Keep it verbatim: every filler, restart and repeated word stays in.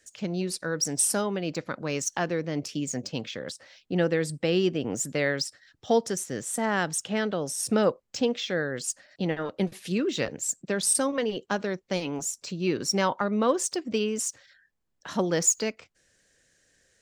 can use herbs in so many different ways other than teas and tinctures. You know, there's bathings, there's poultices, salves, candles, smoke, tinctures, you know, infusions. There's so many other things to use. Now, are most of these holistic